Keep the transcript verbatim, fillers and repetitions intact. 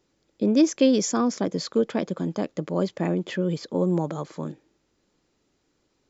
in this case it sounds like the school tried to contact the boy's parents through his own mobile phone